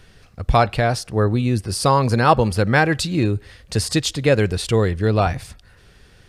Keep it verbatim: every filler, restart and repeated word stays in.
a podcast where we use the songs and albums that matter to you to stitch together the story of your life.